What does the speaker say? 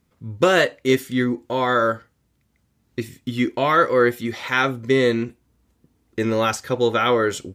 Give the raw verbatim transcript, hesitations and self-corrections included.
But if you are, if you are, or if you have been in the last couple of hours